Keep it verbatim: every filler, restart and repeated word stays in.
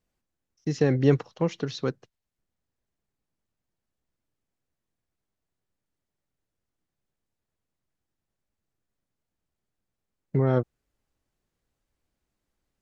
Si c'est un bien pour toi, je te le souhaite. Ouais,